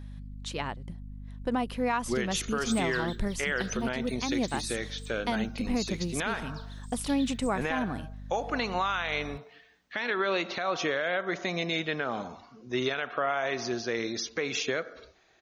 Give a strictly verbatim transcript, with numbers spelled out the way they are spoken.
she added. But my curiosity must be to know how a person unconnected with any of us, and comparatively speaking, a stranger to our and family. Opening line kind of really tells you everything you need to know. The Enterprise is a spaceship